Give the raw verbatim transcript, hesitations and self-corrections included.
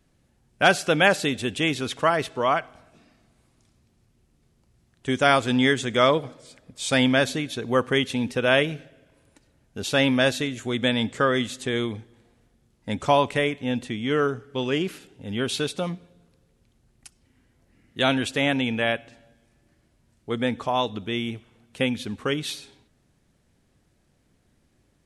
That's the message that Jesus Christ brought two thousand years ago. Same message that we're preaching today. The same message we've been encouraged to inculcate into your belief, in your system. The understanding that we've been called to be kings and priests.